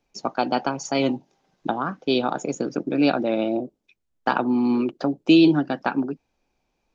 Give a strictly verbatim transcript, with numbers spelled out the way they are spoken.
hoặc là data science. Đó thì họ sẽ sử dụng dữ liệu để tạo thông tin hoặc là tạo một cái